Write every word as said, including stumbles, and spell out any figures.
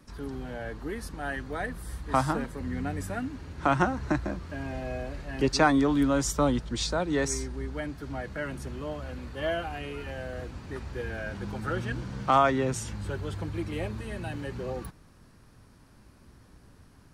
To uh, Greece, my wife is uh, from Yunanistan. uh, Geçen yıl Yunanistan'a gitmişler. Yes. We, we went to my parents-in-law, and there I uh, did the, the conversion. Ah, yes. So it was completely empty, and I made the whole.